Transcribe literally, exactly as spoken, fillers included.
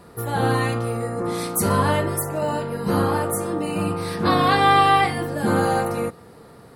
Find you. Time has brought your heart to me. I